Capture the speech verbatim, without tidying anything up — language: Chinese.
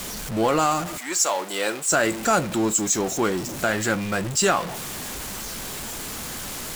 摩拉于早年在干多足球会担任门将。